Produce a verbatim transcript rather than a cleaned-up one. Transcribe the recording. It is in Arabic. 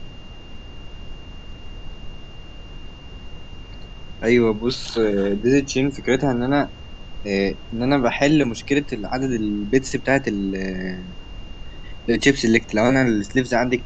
ايوه بص، ديزي تشين فكرتها ان انا آه، ان انا بحل مشكله عدد البيتس بتاعت ال- الشيب سيلكت. لو انا السليفز عندي